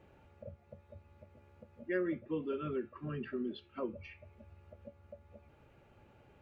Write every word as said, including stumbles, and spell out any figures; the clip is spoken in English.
Gary pulled another coin from his pouch.